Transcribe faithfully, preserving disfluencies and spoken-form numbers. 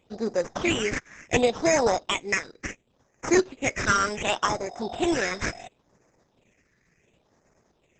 group of trees and is clear lit at night. Duplicate songs are either continuous